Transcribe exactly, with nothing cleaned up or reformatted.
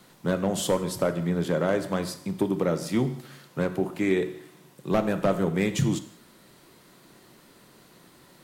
né, não só no estado de Minas Gerais, mas em todo o Brasil, né, porque, lamentavelmente, os